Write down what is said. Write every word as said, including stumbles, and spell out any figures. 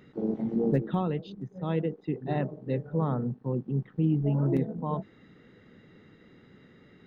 The college decided to ebb their plan for increasing their faculty.